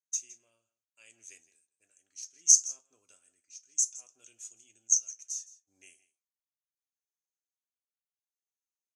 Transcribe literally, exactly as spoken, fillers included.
Thema Einwände. Wenn ein Gesprächspartner oder eine Gesprächspartnerin von Ihnen sagt, nee,